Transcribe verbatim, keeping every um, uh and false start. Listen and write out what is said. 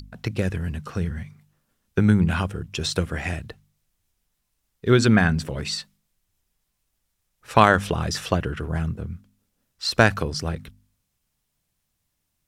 together in a clearing. The moon hovered just overhead. It was a man's voice. Fireflies fluttered around them, speckles like